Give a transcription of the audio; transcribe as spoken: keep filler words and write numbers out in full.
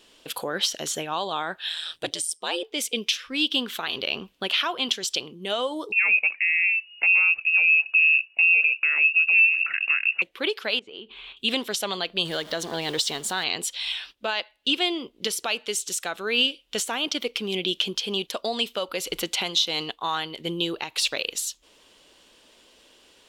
of course, as they all are. But despite this intriguing finding, like how interesting, no... like pretty crazy, even for someone like me who like doesn't really understand science. But even despite this discovery, the scientific community continued to only focus its attention on the new X-rays.